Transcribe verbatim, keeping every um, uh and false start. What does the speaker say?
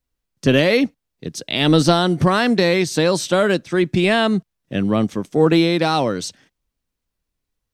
Today, it's Amazon Prime Day. Sales start at three p.m. and run for forty-eight hours.